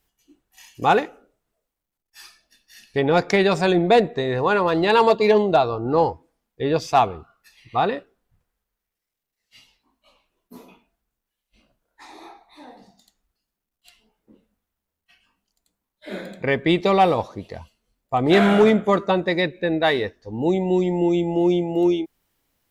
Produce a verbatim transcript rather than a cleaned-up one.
¿Vale? Que no es que ellos se lo inventen. Dicen, bueno, mañana vamos a tirar un dado. No, ellos saben. ¿Vale? Repito la lógica. Para mí es muy importante que entendáis esto. Muy, muy, muy, muy, muy